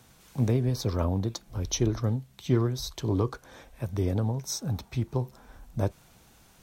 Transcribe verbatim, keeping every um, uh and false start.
They were surrounded by children curious to look at the animals and people that